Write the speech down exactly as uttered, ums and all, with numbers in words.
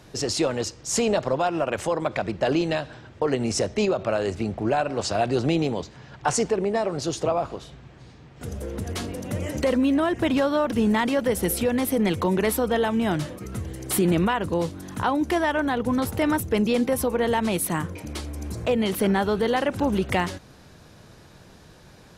sesiones sin aprobar la reforma capitalina o la iniciativa para desvincular los salarios mínimos. Así terminaron esos trabajos. Terminó el periodo ordinario de sesiones en el Congreso de la Unión. Sin embargo, aún quedaron algunos temas pendientes sobre la mesa. En el Senado de la República,